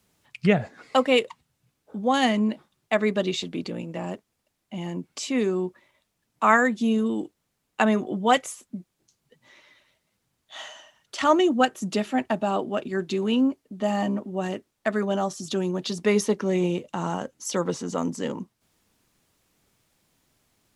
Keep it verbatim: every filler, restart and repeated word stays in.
Yeah. Okay. One, everybody should be doing that. And two, are you, I mean, what's, tell me what's different about what you're doing than what everyone else is doing, which is basically uh, services on Zoom.